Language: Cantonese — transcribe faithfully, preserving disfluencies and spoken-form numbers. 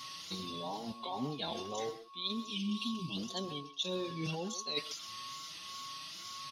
元朗港油路扁燕經雲吞麵最好食